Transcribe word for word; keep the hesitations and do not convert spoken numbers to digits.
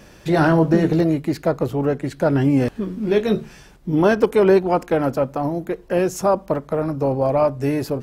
यहाँ वो देख लेंगे किसका कसूर है किसका नहीं है। लेकिन मैं तो केवल एक बात कहना चाहता हूँ कि ऐसा प्रकरण दोबारा देश और